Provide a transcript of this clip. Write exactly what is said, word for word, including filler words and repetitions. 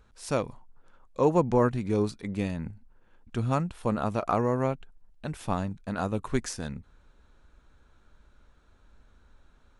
So, overboard he goes again, to hunt for another Ararat and find another quicksand.